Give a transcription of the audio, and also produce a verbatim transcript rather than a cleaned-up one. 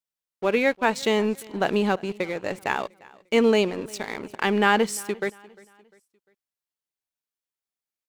What are your questions? Let me help you figure this out. In layman's terms, I'm not a super